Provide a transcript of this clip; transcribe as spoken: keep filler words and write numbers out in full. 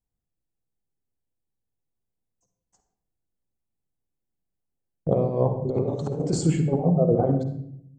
آه جربت جربت السوشي طبعا، انا بحب